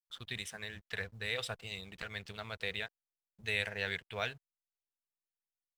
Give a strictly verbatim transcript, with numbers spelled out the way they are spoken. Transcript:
se utilizan el tres D, o sea, tienen literalmente una materia de realidad virtual